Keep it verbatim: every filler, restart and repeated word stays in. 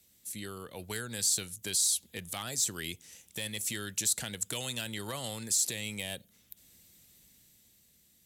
for your awareness of this advisory than if you're just kind of going on your own, staying at